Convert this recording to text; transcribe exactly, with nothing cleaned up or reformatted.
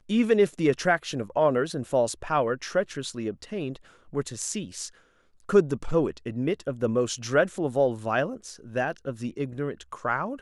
Even if the attraction of honors and false power treacherously obtained were to cease, could the poet admit of the most dreadful of all violence, that of the ignorant crowd?